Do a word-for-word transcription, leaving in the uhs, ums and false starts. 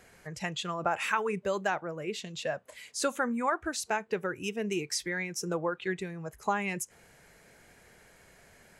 intentional about how we build that relationship. So from your perspective, or even the experience and the work you're doing with clients,